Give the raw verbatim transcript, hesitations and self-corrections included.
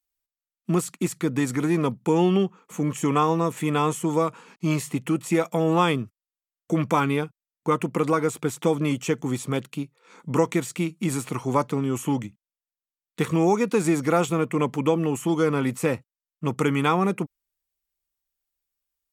Мъск иска да изгради напълно функционална финансова институция онлайн. Компания, която предлага спестовни и чекови сметки, брокерски и застрахователни услуги. Технологията за изграждането на подобна услуга е на лице, но преминаването